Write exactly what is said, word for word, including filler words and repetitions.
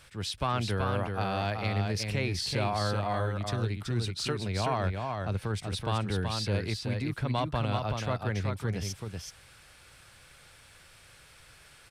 responder, responder uh, and in this uh, case, case uh, our, our utility our crews utility certainly, certainly are, are the first are responders. First responders. Uh, if we do uh, come, we up, do come on a, up on a truck or anything for this, for this